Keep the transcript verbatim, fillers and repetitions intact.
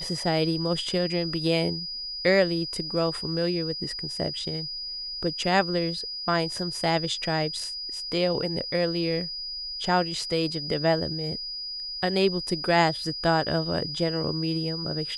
society, most children begin early to grow familiar with this conception, but travelers find some savage tribes still in the earlier childish stage of development, unable to grasp the thought of a general medium of extraction.